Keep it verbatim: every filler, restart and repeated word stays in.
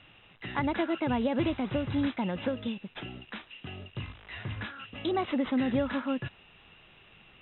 あなた方は破れた臓器以下の造形物。今すぐその両方を